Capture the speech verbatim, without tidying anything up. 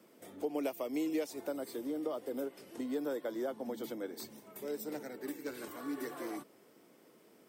cómo las familias están accediendo a tener viviendas de calidad como ellos se merecen. ¿Cuáles son las características de las familias que